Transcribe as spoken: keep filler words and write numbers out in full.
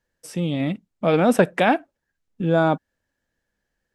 Sí, ¿eh? Al menos acá, la